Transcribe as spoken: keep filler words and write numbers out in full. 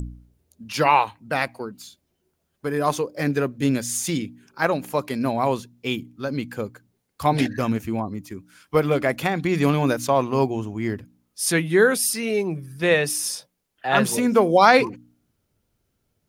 jaw backwards. But it also ended up being a C. I don't fucking know. I was eight. Let me cook. Call me dumb if you want me to. But look, I can't be the only one that saw logos weird. So you're seeing this as I'm seeing the white.